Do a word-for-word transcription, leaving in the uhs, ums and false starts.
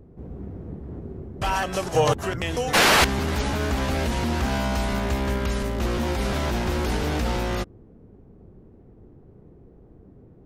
I'm the more criminal.